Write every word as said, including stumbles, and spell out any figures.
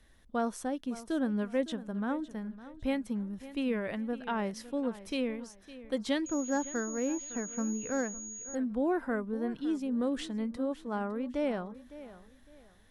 While Psyche stood on the ridge of the mountain, panting with fear and with eyes full of tears, the gentle Zephyr raised her from the earth, then bore her with an easy motion into a flowery dale.